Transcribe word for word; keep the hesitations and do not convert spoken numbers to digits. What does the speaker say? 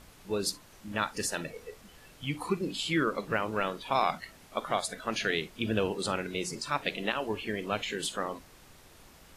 was not disseminated. You couldn't hear a ground round talk across the country, even though it was on an amazing topic. And now we're hearing lectures from